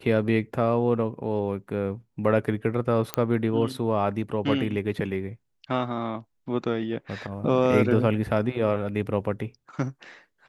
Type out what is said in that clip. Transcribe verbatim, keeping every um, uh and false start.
कि अभी एक था वो डॉ- वो एक बड़ा क्रिकेटर था, उसका भी हम्म। डिवोर्स हुआ, आधी प्रॉपर्टी हम्म। लेके चली गई। हाँ हाँ, वो तो है ही है। बताओ, एक और दो साल की शादी और आधी प्रॉपर्टी।